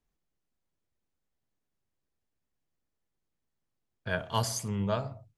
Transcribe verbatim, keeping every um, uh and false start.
E, aslında